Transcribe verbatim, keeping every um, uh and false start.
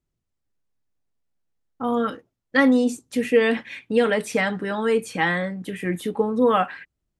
哦，那你就是你有了钱，不用为钱就是去工作，